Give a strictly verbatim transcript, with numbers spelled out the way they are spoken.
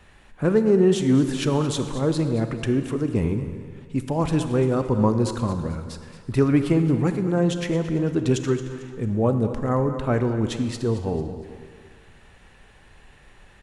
Having in his youth shown a surprising aptitude for the game, he fought his way up among his comrades until he became the recognized champion of the district and won the proud title which he still holds.